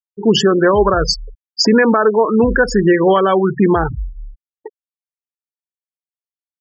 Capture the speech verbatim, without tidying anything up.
ejecución de obras. Sin embargo, nunca se llegó a la última.